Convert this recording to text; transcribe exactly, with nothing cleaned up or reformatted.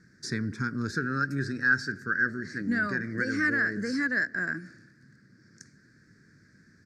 Same time, so they're not using acid for everything. No, getting rid they, of had a, they had a. Uh,